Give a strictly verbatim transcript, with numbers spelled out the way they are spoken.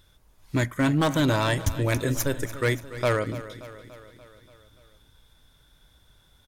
My grandmother and I went inside the Great Pyramid.